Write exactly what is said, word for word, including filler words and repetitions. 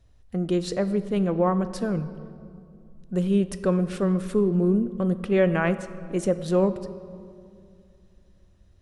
and gives everything a warmer tone. The heat coming from a full moon on a clear night is absorbed